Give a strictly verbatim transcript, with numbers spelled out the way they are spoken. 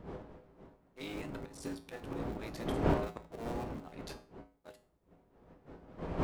He and Missus Bedwin waited for her all night.